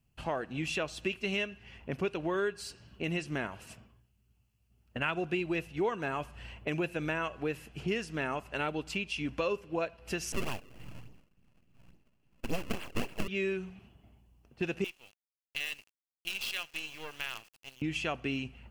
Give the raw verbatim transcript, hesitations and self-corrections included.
heart. You shall speak to him and put the words in his mouth. And I will be with your mouth and with the mouth with his mouth, and I will teach you both what to say. You to the people, and he shall be your mouth, and you shall be